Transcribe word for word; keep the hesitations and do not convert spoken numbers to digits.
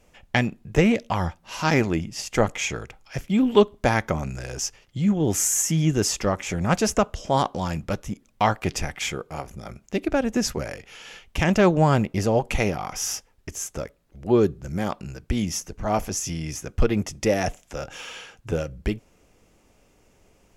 And they are highly structured. If you look back on this, you will see the structure, not just the plot line, but the architecture of them. Think about it this way. Canto one is all chaos. It's the wood, the mountain, the beast, the prophecies, the putting to death, the the big